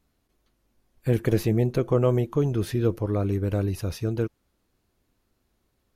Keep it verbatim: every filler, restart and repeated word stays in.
El crecimiento económico inducido por la liberalización del